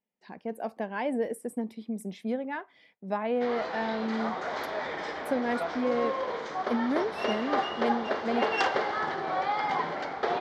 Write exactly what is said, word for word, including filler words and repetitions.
Tag. Jetzt auf der Reise ist es natürlich ein bisschen schwieriger, weil ähm, zum Beispiel in München, wenn, wenn ich